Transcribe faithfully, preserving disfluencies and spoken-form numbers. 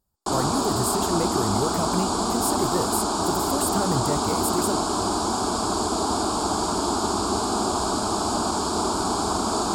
Are you a decision maker in your company? Consider this. For the first time in decades, there's a...